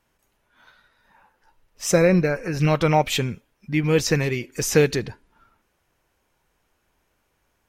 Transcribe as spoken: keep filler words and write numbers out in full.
"Surrender is not an option," the mercenary asserted.